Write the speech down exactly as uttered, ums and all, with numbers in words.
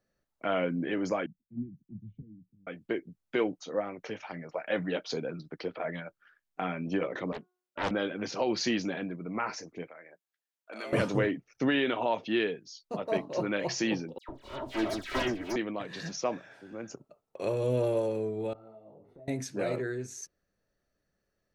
And it was like like built around cliffhangers. Like every episode ends with a cliffhanger, and you know, come on. And then and this whole season ended with a massive cliffhanger. And then we had to wait three and a half years, I think, to the next season. Which was crazy. It was even like just a summer. It was mental. Oh wow! Thanks, writers. Yeah.